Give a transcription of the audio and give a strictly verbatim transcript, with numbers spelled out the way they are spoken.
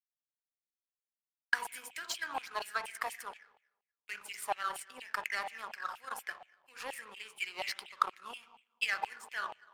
«А здесь точно можно разводить костер?» — поинтересовалась Ира, когда от мелкого хвороста уже занялись деревяшки покрупнее, и огонь стал